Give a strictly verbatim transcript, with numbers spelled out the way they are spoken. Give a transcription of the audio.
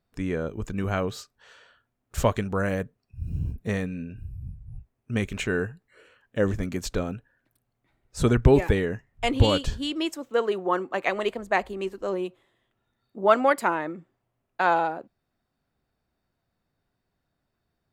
the uh, with the new house, fucking Brad, and making sure everything gets done. So they're both yeah. there. And he, but... he meets with Lily one like and when he comes back he meets with Lily one more time. Uh